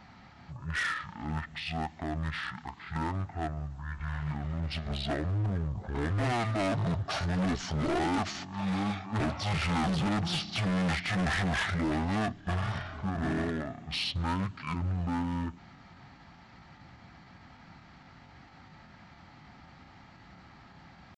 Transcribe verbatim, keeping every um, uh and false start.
ich ehrlich gesagt gar nicht erklären kann, wie die in unsere Sammlung kommen. Eine Tree of Life hat sich ersetzt durch die Schlange. Genau, Snake Inlay.